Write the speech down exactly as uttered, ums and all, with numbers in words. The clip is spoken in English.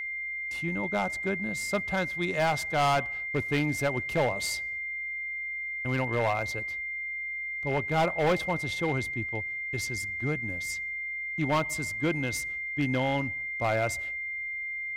Do you know God's goodness? Sometimes we ask God for things that would kill us, and we don't realize it. But what God always wants to show his people is his goodness. He wants his goodness to be known by us.